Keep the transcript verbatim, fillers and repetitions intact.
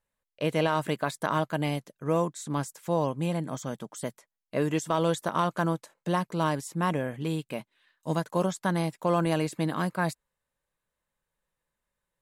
Etelä-Afrikasta alkaneet Rhodes Must Fall-mielenosoitukset ja Yhdysvalloista alkanut Black Lives Matter-liike ovat korostaneet kolonialismin aikaista